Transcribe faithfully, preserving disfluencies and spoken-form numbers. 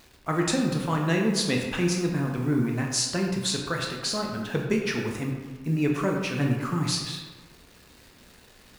I returned to find Nayland Smith pacing about the room in that state of suppressed excitement habitual with him in the approach of any crisis.